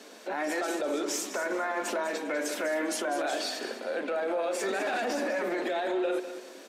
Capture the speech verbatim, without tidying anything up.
And stunt double, stuntman slash best friend slash, slash uh, driver slash every guy who does